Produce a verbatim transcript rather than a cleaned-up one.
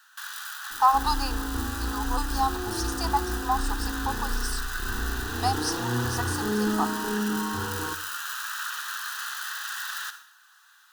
Pardonnez-nous et nous reviendrons systématiquement sur ces propositions, même si vous ne les acceptez pas.